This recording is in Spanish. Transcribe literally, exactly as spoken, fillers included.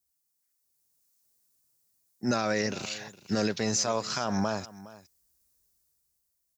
A ver, no lo he pensado jamás.